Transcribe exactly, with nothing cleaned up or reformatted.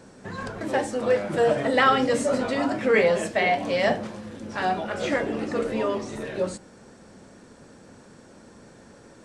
Professor Witt, for allowing us to do the careers fair here. Um, I'm sure it will be good for your, your